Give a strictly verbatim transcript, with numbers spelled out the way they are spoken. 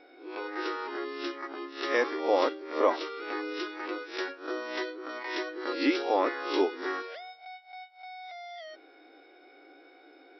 F for frog. G for goat.